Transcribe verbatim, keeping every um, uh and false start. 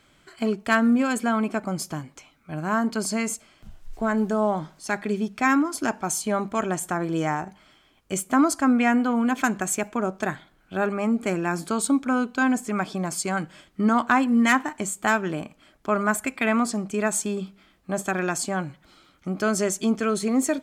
el cambio es la única constante, ¿verdad? Entonces, cuando sacrificamos la pasión por la estabilidad, estamos cambiando una fantasía por otra. Realmente, las dos son producto de nuestra imaginación. No hay nada estable, por más que queremos sentir así nuestra relación. Entonces, introducir